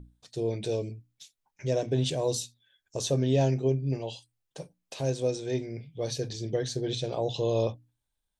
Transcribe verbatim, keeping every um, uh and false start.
So, und ähm, ja, dann bin ich aus, aus familiären Gründen und auch teilweise wegen, weiß ja, diesen Brexit will ich dann auch äh,